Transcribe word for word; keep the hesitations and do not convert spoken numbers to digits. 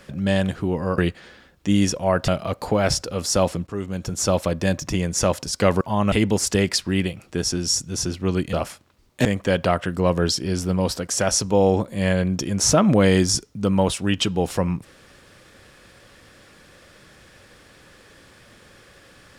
men who are, these are a quest of self-improvement and self-identity and self-discovery on a table stakes reading. This is, this is really tough. I think that Doctor Glover's is the most accessible and in some ways the most reachable from